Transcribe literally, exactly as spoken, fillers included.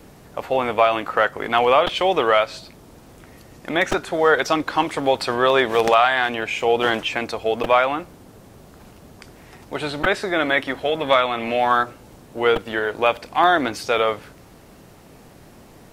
of holding the violin correctly. Now without a shoulder rest, it makes it to where it's uncomfortable to really rely on your shoulder and chin to hold the violin, which is basically going to make you hold the violin more with your left arm instead of